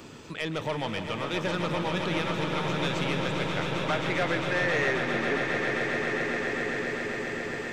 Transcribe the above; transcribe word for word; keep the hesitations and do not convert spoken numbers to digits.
El mejor momento, nos dices el mejor momento y ya nos centramos en el siguiente espectáculo. Básicamente...